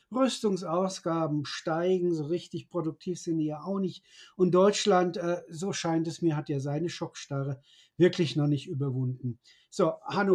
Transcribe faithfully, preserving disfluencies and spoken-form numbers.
Rüstungsausgaben steigen, so richtig produktiv sind die ja auch nicht. Und Deutschland, äh, so scheint es mir, hat ja seine Schockstarre wirklich noch nicht überwunden. So, Hanno,